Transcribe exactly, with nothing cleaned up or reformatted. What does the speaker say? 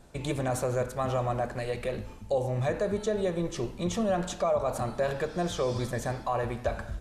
Იგი վնասազերծման ժամանակն է եկել, ով ում հետ է վիճել եւ ինչու, ինչու նրանք չկարողացան տեղ գտնել շոու բիզնեսյան արևի տակ։